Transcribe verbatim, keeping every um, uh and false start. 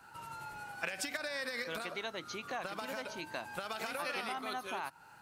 Era chica de... de ¿Pero qué tiro de chica? ¿Qué tiro de chica? Trabajaron en...